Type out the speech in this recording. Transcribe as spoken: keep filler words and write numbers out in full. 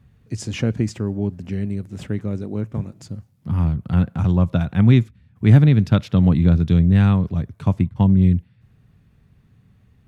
it's a showpiece to reward the journey of the three guys that worked on it. So oh, I, I love that. And we've we haven't even touched on what you guys are doing now, like Coffee Commune.